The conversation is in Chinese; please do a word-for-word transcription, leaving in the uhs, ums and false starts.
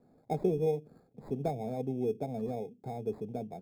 啊，所以说咸蛋黄要入味，当然要它的咸蛋白